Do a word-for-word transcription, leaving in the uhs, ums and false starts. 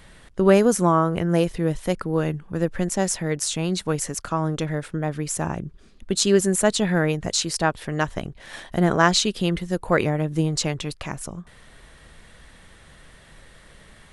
The way was long and lay through a thick wood, where the princess heard strange voices calling to her from every side. But she was in such a hurry that she stopped for nothing, and at last she came to the courtyard of the enchanter's castle.